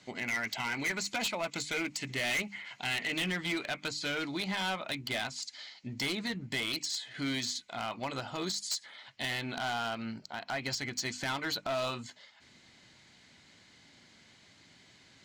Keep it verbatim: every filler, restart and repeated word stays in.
in our time. We have a special episode today, uh, an interview episode. We have a guest, David Bates, who's uh, one of the hosts and um, I, I guess I could say founders of